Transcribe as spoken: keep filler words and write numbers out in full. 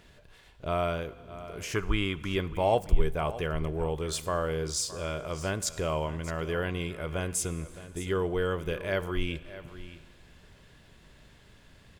uh, should we be involved with out there in the world as far as uh, events go? I mean, are there any events in, that you're aware of that every